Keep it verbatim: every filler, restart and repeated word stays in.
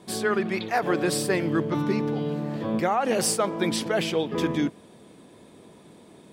necessarily be ever this same group of people. God has something special to do.